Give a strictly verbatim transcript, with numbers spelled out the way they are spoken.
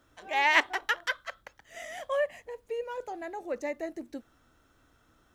แกโอ้ยแฮปปี้มากตอนนั้นหัวใจเต้นตึบ